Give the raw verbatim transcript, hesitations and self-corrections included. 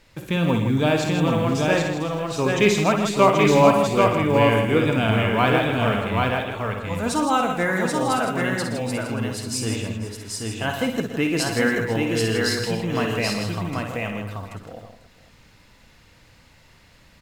Film what you guys can, what I want to say. So, Jason, why don't you start me off? Start me off. You're gonna ride out the hurricane. Ride out the hurricane. Well, there's a lot of variables. There's a lot of variables that went into this decision. decision. And I think the biggest variable is keeping my family, keeping my family comfortable.